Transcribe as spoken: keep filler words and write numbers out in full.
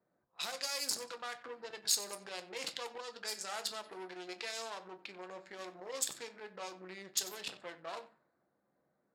Hi guys, welcome back to another episode of the next dog world. Guys आज मैं आप लोगों के लिए लेके आया हूँ आप लोग की one of your most favourite dog breed, German shepherd dog.